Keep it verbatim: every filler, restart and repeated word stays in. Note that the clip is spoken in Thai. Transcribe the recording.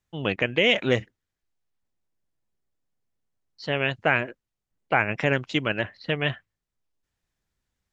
เหมือนกันเด้เลยใช่ไหมต่างต่างกันแค่น้ำจิ้มอ่ะนะใช่ไหม